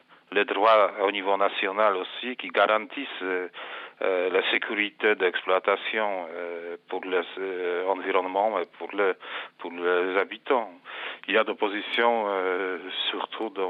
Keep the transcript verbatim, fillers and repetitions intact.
les droits au niveau national aussi qui garantissent euh, euh, la sécurité d'exploitation euh, pour l'environnement euh, et pour, le, pour les habitants. Il y a de l'opposition euh, surtout dans